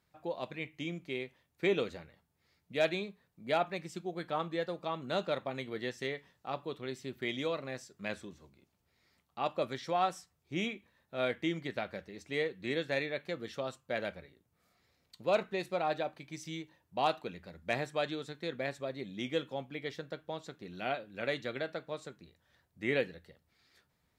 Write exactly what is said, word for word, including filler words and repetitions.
आपको अपनी टीम के फेल हो जाने, यानी या आपने किसी को कोई काम दिया तो वो काम न कर पाने की वजह से आपको थोड़ी सी फेलियरनेस महसूस होगी। आपका विश्वास ही टीम की ताकत है, इसलिए धीरज धैर्य रखें, विश्वास पैदा करिए। वर्क प्लेस पर आज आपकी किसी बात को लेकर बहसबाजी हो सकती है और बहसबाजी लीगल कॉम्प्लिकेशन तक पहुंच सकती है, लड़ाई झगड़ा तक पहुंच सकती है। धीरज रखें।